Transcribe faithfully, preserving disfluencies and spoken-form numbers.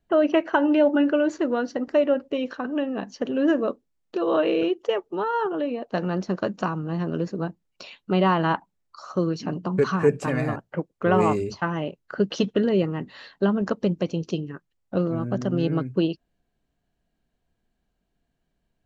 โดนแค่ครั้งเดียวมันก็รู้สึกว่าฉันเคยโดนตีครั้งหนึ่งอ่ะฉันรู้สึกแบบโอ้ยเจ็บมากเลยอ่ะจากนั้นฉันก็จำแล้วฉันก็รู้สึกว่าไม่ได้ละคือฉันต้องผ่าฮึดฮึนตลอดใช่ไหมฮะทุกรออุ้ยบใช่คือคิดไปเลยอย่างนั้นแล้วมันก็เป็นไปจริงๆอ่ะเอออืแล้วก็จะมีมาคุยม